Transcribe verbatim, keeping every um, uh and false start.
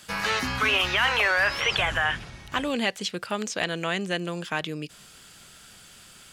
Bringing Young Europe together. Hallo und herzlich willkommen zu einer neuen Sendung Radio Mikro.